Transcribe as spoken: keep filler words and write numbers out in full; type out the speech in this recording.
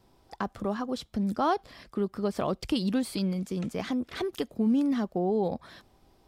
앞으로 하고 싶은 것, 그리고 그것을 어떻게 이룰 수 있는지 이제 한, 함께 고민하고